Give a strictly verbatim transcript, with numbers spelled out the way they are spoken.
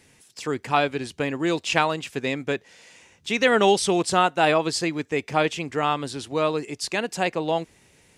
through COVID has been a real challenge for them. But, gee, they're in all sorts, aren't they? Obviously, with their coaching dramas as well. It's going to take a long